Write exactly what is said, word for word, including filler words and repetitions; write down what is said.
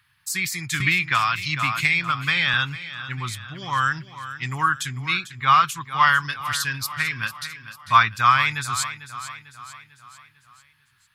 Ceasing to be God, he became a man and was born in order to meet God's requirement for sin's payment by dying as a